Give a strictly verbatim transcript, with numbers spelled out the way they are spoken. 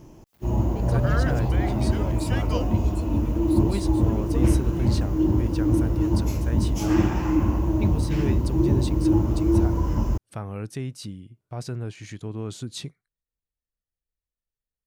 在接下来这期是有十八周年，为什么这一次的分享会将三天整合在一起呢？并不是因为中间的行程不精彩，反而这一集发生了许许多多的事情。